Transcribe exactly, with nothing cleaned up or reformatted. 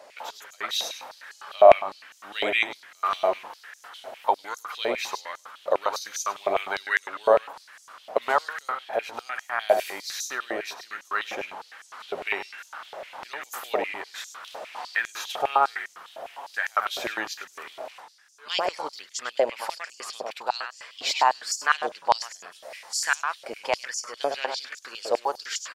as a device, um, raiding um, a workplace or arresting someone on their way to work. America has not had a serious immigration debate in over forty years, and it's time to have a serious debate. Michael Rodrigues mantém uma forte ligação a Portugal e está no Senado de Boston. Sabe que quer para cidadãos de origem portuguesa ou outros